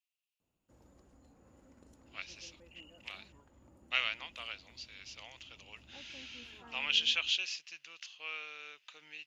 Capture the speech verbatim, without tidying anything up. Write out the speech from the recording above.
Ouais, c'est ça. Ouais. Ouais, ouais, non, t'as raison, c'est vraiment très drôle. Non, moi j'ai cherché, c'était d'autres euh, comédies.